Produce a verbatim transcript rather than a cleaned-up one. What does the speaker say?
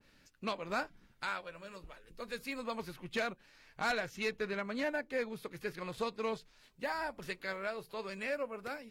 No, ¿verdad? Ah, bueno, menos mal. Entonces sí nos vamos a escuchar a las siete de la mañana. Qué gusto que estés con nosotros. Ya, pues encargados todo enero, ¿verdad?